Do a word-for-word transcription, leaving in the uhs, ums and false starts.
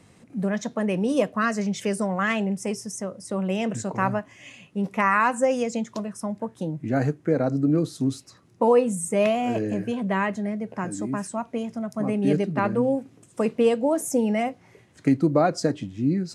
Durante a pandemia, quase, a gente fez online, não sei se o senhor, o senhor lembra, o senhor estava em casa e a gente conversou um pouquinho. Já recuperado do meu susto. Pois é, é, é verdade, né, deputado? É o senhor passou aperto na pandemia, um deputado grande. Foi pego assim, né? Fiquei entubado sete dias.